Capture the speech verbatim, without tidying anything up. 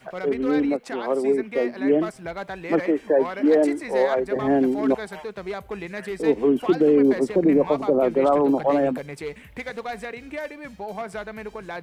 पर अभी तो यार ये चार सीजन के एलाइट पास लगातार ले रहे हैं और अच्छी चीज है यार, जब आप अफोर्ड कर सकते हो तभी आपको लेना चाहिए, फालतू में पैसे अपने माँ बाप के करने चाहिए। ठीक है तो गाइस यार इनकी आईडी में बहुत ज्यादा मेरे को